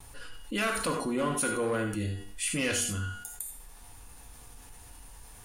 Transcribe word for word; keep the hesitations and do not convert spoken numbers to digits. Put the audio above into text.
Jak to kujące gołębie. Śmieszne.